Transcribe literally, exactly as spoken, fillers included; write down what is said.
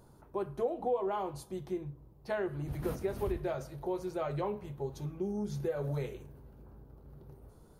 But don't go around speaking terribly, because guess what it does? It causes our young people to lose their way.